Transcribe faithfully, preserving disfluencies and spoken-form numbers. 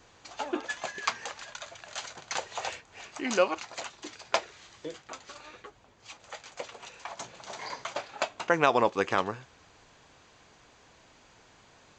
You love it. Yeah. Bring that one up to the camera.